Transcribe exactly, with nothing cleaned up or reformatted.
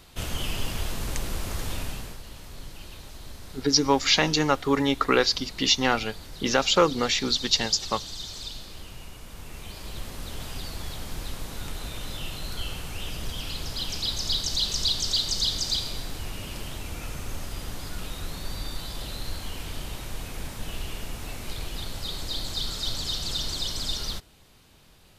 Wyzywał wszędzie na turniej królewskich pieśniarzy i zawsze odnosił zwycięstwo.